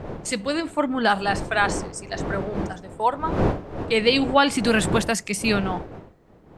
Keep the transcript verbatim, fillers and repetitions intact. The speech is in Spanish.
se pueden formular las frases y las preguntas de forma que dé igual si tu respuesta es que sí o no.